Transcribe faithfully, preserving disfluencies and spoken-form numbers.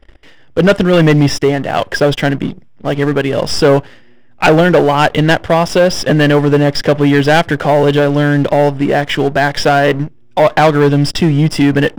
but nothing really made me stand out because I was trying to be like everybody else. So I learned a lot in that process, and then over the next couple of years after college, I learned all of the actual backside algorithms to YouTube, and it